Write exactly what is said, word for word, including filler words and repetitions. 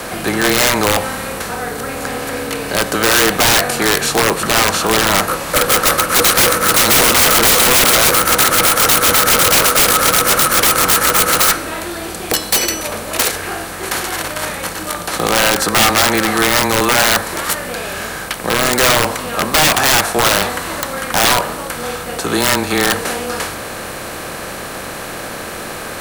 degree angle at the very back here. It slopes down, so we're gonna so there, it's about ninety degree angle there. We're gonna go about halfway out to the end here.